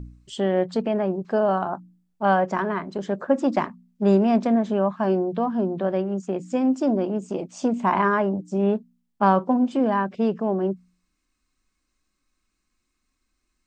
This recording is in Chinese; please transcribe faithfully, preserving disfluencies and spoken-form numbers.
是这边的一个呃展览，就是科技展，里面真的是有很多很多的一些先进的一些器材啊，以及呃工具啊，可以给我们